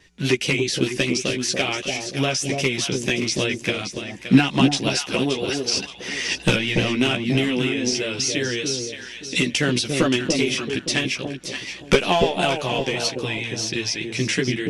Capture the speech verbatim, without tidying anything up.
the case with things like Scotch, less the case with things like, uh, not much less, but a little less, uh, you know, not nearly as uh, serious in terms of fermentation potential. But all alcohol basically is, is a contributor